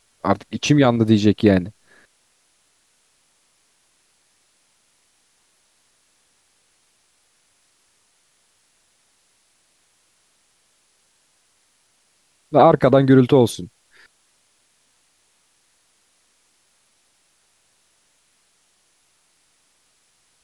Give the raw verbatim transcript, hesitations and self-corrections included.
Artık içim yandı diyecek yani. Ve arkadan gürültü olsun.